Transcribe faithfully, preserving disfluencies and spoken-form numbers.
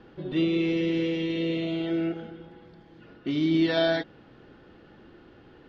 الدين إياك